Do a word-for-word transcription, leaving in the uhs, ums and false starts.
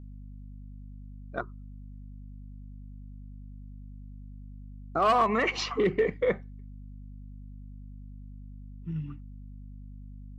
اه ماشي.